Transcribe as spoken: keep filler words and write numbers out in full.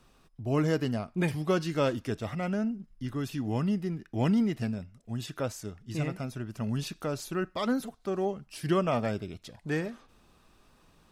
뭘 해야 되냐? 네. 두 가지가 있겠죠. 하나는 이것이 원인이, 원인이 되는 온실가스, 이산화탄소를 비롯한 온실가스를 빠른 속도로 줄여나가야 되겠죠. 네.